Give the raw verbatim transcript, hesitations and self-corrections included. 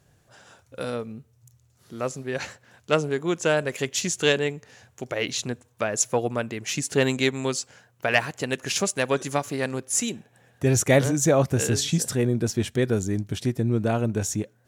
Ähm, lassen wir, lassen wir gut sein. Der kriegt Schießtraining, wobei ich nicht weiß, warum man dem Schießtraining geben muss, weil er hat ja nicht geschossen, er wollte die Waffe ja nur ziehen. Ja, das Geilste ja? ist ja auch, dass das Schießtraining, das wir später sehen, besteht ja nur darin, dass sie